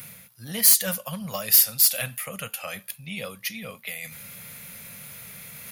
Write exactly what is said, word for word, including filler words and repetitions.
List of unlicensed and prototype Neo Geo game.